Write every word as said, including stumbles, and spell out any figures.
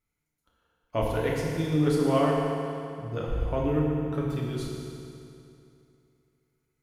After exiting the reservoir, the Hodder continues